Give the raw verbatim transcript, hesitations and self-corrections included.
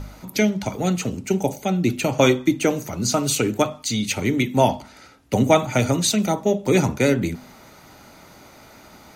將台灣從中國分裂出去，必將粉身碎骨，自取滅亡。董軍係響新加坡舉行嘅聯